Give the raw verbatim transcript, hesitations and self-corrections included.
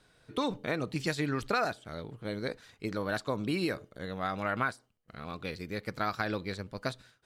Tú, ¿eh? Noticias ilustradas. Y lo verás con vídeo, que me va a molar más. Aunque si tienes que trabajar y lo quieres en podcast,